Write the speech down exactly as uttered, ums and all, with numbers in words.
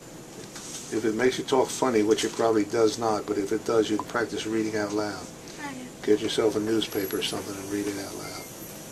If it makes you talk funny, which it probably does not, but if it does, you can practice reading out loud. Get yourself a newspaper or something and read it out loud.